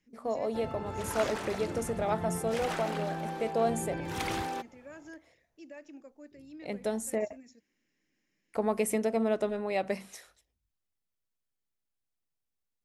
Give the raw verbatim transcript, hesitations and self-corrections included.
Dijo, oye, como que so- el proyecto se trabaja solo cuando esté todo en cero. Entonces, como que siento que me lo tomé muy a pecho.